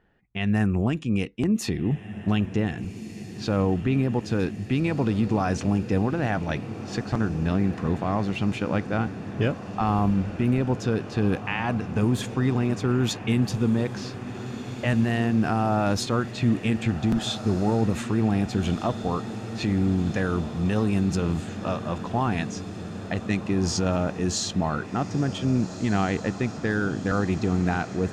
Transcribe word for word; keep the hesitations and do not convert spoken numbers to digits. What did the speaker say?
and then linking it into LinkedIn. So being able to being able to utilize LinkedIn, what do they have, like six hundred million profiles or some shit like that? Yep. Um, being able to to add those freelancers into the mix, and then uh, start to introduce the world of freelancers and Upwork to their millions of uh, of clients, I think is uh, is smart. Not to mention, you know, I, I think they're they're already doing that with